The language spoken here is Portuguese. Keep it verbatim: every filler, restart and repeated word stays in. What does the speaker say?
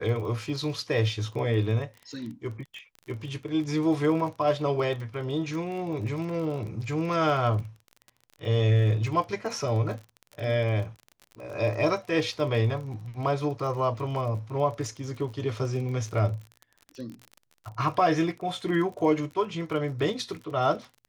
eu, eu fiz uns testes com ele, né? Sim. Eu pedi, eu pedi para ele desenvolver uma página web para mim de um, de um, de uma, é, de uma aplicação, né? É, era teste também, né? Mais voltado lá para uma, para uma pesquisa que eu queria fazer no mestrado. Sim. Rapaz, ele construiu o código todinho para mim, bem estruturado.